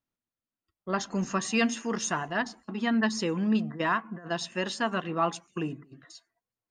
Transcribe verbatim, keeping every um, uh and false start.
Les confessions forçades havien de ser un mitjà de desfer-se de rivals polítics.